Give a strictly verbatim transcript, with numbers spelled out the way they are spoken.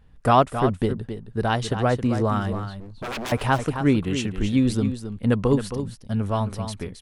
God forbid that I should write these lines, my Catholic readers should peruse them in a boasting and vaunting spirit.